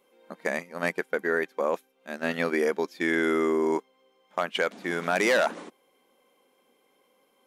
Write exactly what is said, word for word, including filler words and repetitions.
Okay, you'll make it February twelfth, and then you'll be able to punch up to Madeira.